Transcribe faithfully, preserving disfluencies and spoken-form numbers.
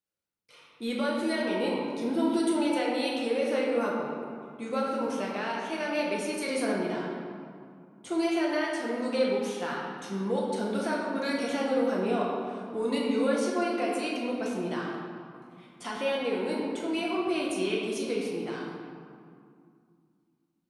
이번 수양회는 김성수 총회장이 개회 설교하고 류광수 목사가 세강의 메시지를 전합니다. 총회사나 전국의 목사, 중목, 전도사 부부를 대상으로 하며 오는 유월 십오일까지 등록받습니다. 자세한 내용은 총회 홈페이지에 게시되어 있습니다.